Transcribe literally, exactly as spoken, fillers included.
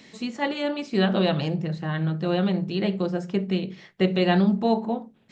Sí salí de mi ciudad, obviamente, o sea, no te voy a mentir, hay cosas que te, te pegan un poco,